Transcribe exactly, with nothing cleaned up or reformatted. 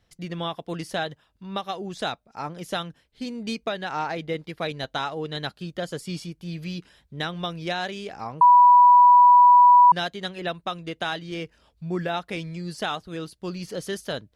din ng mga kapulisan makausap ang isang hindi pa na-identify na tao na nakita sa C C T V nang mangyari ang natin ang ilang pang detalye mula kay New South Wales Police Assistant